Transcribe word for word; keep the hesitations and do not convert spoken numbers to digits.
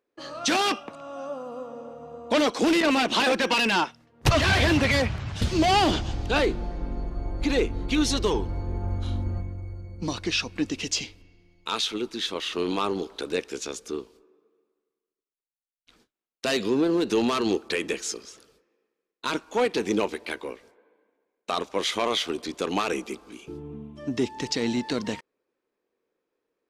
চুপ! কোন খুনি আমার ভাই হতে পারে না। এখান থেকে মা! তাই কিরে, কি হয়েছে তো? মাকে স্বপ্নে দেখেছি। আসলে তুই সবসময় মার মুখটা দেখতে চাস তো, তাই ঘুমের মধ্যে মার মুখটাই দেখছস। আর কয়টা দিন অপেক্ষা কর, তারপর সরাসরি তুই তোর মারেই দেখবি। দেখতে চাইলেই তোর দেখ।